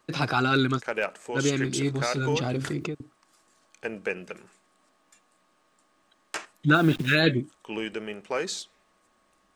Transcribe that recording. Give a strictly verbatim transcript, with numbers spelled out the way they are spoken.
اضحك على الاقل مثلا. cut out four ده بيعمل strips ايه؟ of بص ده مش cardboard عارف ايه كده. and bend them. لا مش عادي. glue them in place.